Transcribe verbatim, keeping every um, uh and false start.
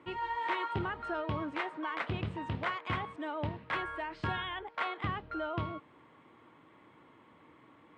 Head to my toes, yes, my kicks is white as snow. Yes, I shine and I glow.